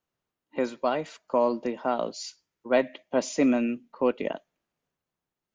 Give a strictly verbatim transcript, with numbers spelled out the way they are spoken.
His wife called the house Red Persimmon Courtyard.